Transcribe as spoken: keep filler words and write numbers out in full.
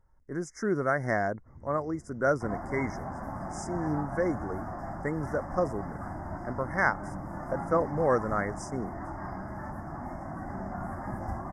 It is true that I had, on at least a dozen occasions, seen vaguely things that puzzled me, and perhaps had felt more than I had seen.